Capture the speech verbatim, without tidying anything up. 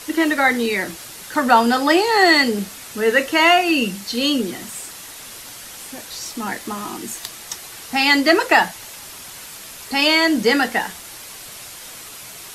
the kindergarten year. Corona Lynn with a K. Genius. Such smart moms. Pandemica. Pandemica.